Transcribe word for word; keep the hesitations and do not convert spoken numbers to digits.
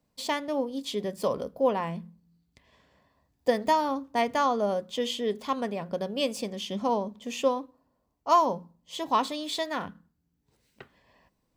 山路一直的走了过来。等到来到了这是他们两个的面前的时候，就说：“哦，是华生医生啊。”